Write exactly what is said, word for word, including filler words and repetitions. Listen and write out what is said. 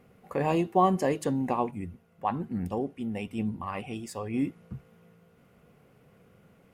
佢喺灣仔進教園搵唔到便利店買汽水